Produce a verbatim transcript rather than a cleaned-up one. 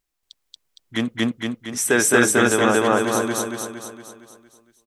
Gün gün gün gün ister ister istemez gündeme hakim oluyorsun.